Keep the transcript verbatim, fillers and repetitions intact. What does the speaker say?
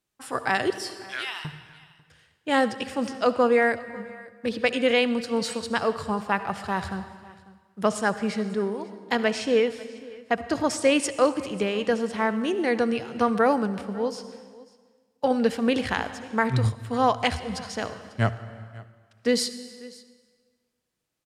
vooruit. Ja. Ja, d ik vond het ook wel weer weet je, bij iedereen moeten we ons volgens mij ook gewoon vaak afvragen: wat is nou precies het doel? En bij Shiv heb ik toch wel steeds ook het idee dat het haar minder dan, die, dan Roman bijvoorbeeld om de familie gaat, maar toch vooral echt om zichzelf. Ja. Dus